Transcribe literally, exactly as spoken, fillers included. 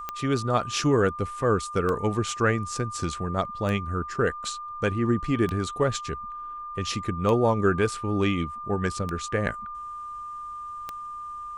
She was not sure at the first that her overstrained senses were not playing her tricks, but he repeated his question, and she could no longer disbelieve or misunderstand.